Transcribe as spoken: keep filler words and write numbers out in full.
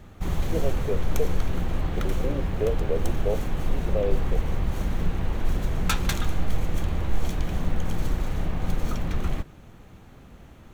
Directeur le ministère de la Défense israélien.